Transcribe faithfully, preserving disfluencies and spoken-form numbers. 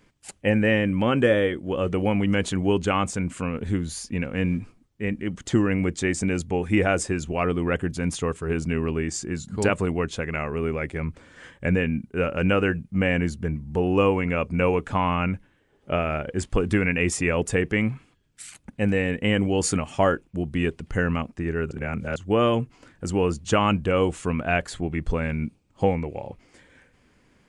And then Monday, uh, the one we mentioned, Will Johnson, from who's you know in, in, in touring with Jason Isbell. He has his Waterloo Records in store for his new release. Is cool. Definitely worth checking out. I really like him. And then uh, another man who's been blowing up, Noah Kahan, uh, is play, doing an A C L taping. And then Ann Wilson of Heart will be at the Paramount Theater as well, as well as John Doe from X will be playing Hole in the Wall.